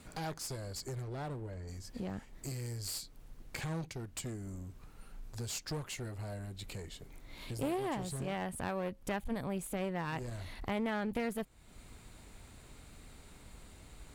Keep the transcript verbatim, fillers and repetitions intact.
access in a lot of ways yeah. is counter to the structure of higher education. Is that yes, what you're saying? Yes, I would definitely say that. Yeah. And um, there's a